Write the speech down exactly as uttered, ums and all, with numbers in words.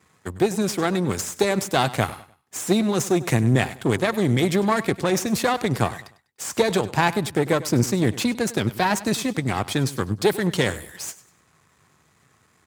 your business running with Stamps dot com. Seamlessly connect with every major marketplace and shopping cart. Schedule package pickups and see your cheapest and fastest shipping options from different carriers.